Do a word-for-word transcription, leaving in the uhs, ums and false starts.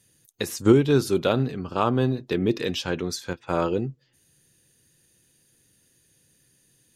Es würde sodann im Rahmen der Mitentscheidungsverfahren